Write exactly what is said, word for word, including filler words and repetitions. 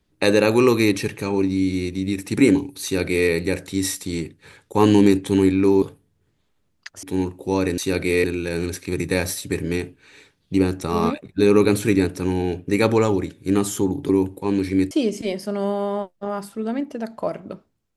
Ed era quello che cercavo di, di dirti prima, ossia che gli artisti, quando mettono il loro, mettono il cuore, sia che nel, nel scrivere i testi, per me, diventa, Mhm. le loro canzoni diventano dei capolavori in assoluto, quando ci mettono. Sì, sì, sono assolutamente d'accordo.